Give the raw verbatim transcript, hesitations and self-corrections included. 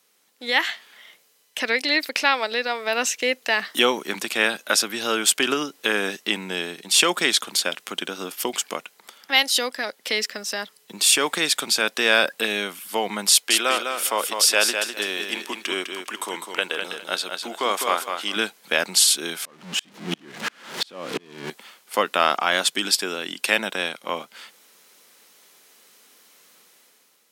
Ja. Kan du ikke lige forklare mig lidt om, hvad der skete der? Jo, jamen det kan jeg. Altså, vi havde jo spillet øh, en, øh, en showcase-koncert på det, der hedder Folkspot. Hvad er en showcase-koncert? En showcase-koncert, det er, øh, hvor man spiller, spiller for, for et særligt, et særligt øh, indbudt øh, publikum, publikum, blandt andet. andet. Altså, altså bookere fra, fra hele verdens øh, musikmiljø. Så øh, folk, der ejer spillesteder i Canada og